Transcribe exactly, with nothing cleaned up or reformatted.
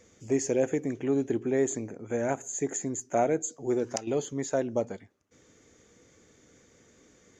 This refit included replacing the aft six inch turrets with a Talos missile battery.